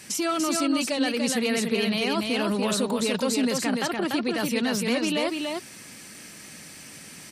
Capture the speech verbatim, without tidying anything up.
Cielo nos indica en la divisoria del Pirineo, cielo nuboso cubierto sin descartar precipitaciones débiles.